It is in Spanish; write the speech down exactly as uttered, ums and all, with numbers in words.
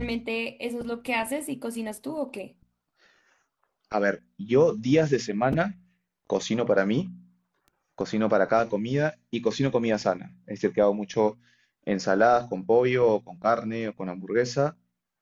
¿Realmente eso es lo que haces y cocinas tú o qué? A ver, yo días de semana cocino para mí, cocino para cada comida y cocino comida sana. Es decir, que hago mucho ensaladas con pollo o con carne o con hamburguesa